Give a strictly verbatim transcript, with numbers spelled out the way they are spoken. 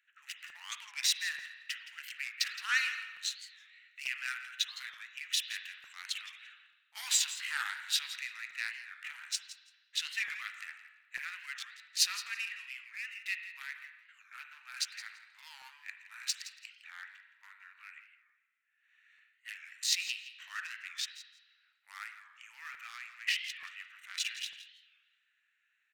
who probably spent two or three times the amount of time that you've spent in the classroom, also have somebody like that in their past. So think about that. In other words, somebody who you really didn't like, who nonetheless had a long and lasting impact on their learning. And see, part of the reason why your evaluations of your professors